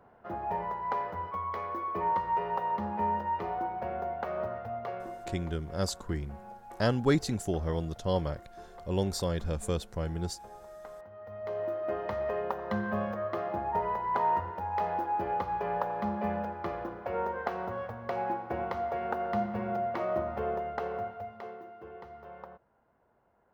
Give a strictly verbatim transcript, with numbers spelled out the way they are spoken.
Kingdom as Queen, and waiting for her on the tarmac alongside her first Prime Minister.